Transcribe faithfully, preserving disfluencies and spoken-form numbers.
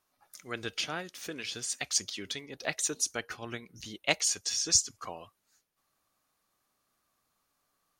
When the child finishes executing, it exits by calling the "exit" system call.